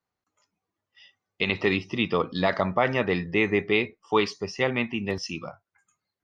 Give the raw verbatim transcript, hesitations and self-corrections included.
En este distrito, la campaña del D D P fue especialmente intensiva.